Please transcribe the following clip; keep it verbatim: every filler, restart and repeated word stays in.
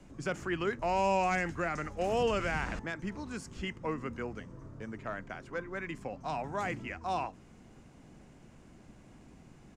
Is that free loot? Oh, I am grabbing all of that. Man, people just keep overbuilding in the current patch. Where, where did he fall? Oh, right here. Oh,